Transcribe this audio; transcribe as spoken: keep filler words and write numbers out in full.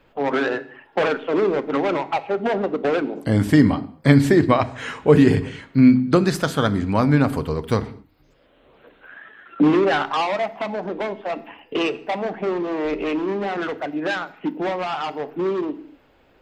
por, eh, por el sonido, pero bueno, hacemos lo que podemos. Encima, encima. Oye, ¿dónde estás ahora mismo? Hazme una foto, doctor. Mira, ahora estamos en Gonza, eh, estamos en, en una localidad situada a dos mil